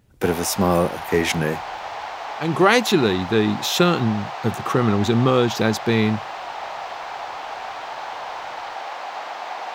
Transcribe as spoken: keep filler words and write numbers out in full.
a bit of a smile occasionally. And gradually, the certain of the criminals emerged as being